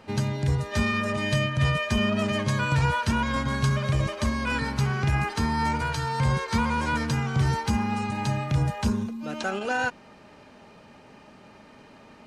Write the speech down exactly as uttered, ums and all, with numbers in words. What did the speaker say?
Batanglah